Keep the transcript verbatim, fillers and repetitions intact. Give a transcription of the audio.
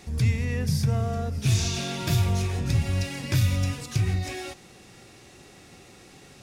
disappear.